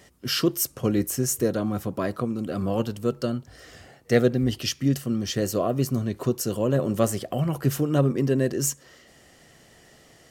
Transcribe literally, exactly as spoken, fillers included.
Schutzpolizist, der da mal vorbeikommt und ermordet wird dann. Der wird nämlich gespielt von Michelle Soavis, noch eine kurze Rolle. Und was ich auch noch gefunden habe im Internet ist,